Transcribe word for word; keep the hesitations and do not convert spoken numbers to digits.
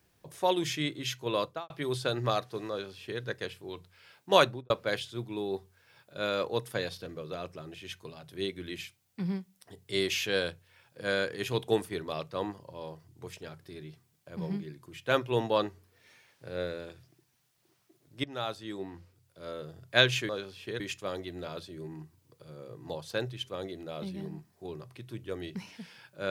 a falusi iskola, a Tápió-Szentmárton, az is érdekes volt. Majd Budapest, Zugló, ott fejeztem be az általános iskolát végül is, uh-huh. és, és ott konfirmáltam a Bosnyák-téri evangélikus uh-huh. templomban. Gimnázium, első az István gimnázium, ma Szent István gimnázium, igen. holnap ki tudja mi.